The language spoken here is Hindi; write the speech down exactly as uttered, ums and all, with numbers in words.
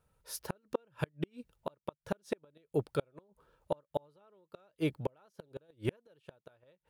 स्थल पर हड्डी और पत्थर से बने उपकरणों और औजारों का एक बड़ा संग्रह यह दर्शाता है